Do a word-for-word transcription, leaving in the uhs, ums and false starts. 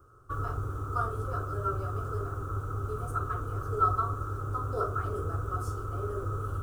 แบบกรณีที่แบบเออเรายังไม่เคยแบบมีเพศสัมพันธ์เนี่ยคือเราต้องต้องตรวจไหมหรือแบบเราฉีดได้เลย